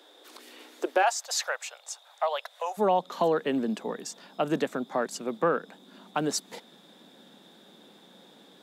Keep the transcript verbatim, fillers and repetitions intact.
The best descriptions are like overall color inventories of the different parts of a bird. On this